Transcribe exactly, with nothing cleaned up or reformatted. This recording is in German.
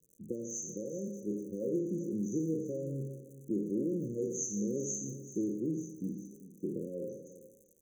Das Wort wird häufig im Sinne von gewohnheitsmäßig so richtig gebraucht.